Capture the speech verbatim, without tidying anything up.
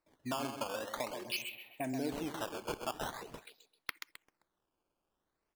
Marlborough College and Merton Suburb of Bucks.